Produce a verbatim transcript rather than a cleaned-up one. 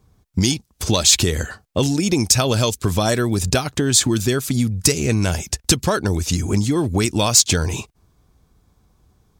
Meet PlushCare, a leading telehealth provider with doctors who are there for you day and night to partner with you in your weight loss journey.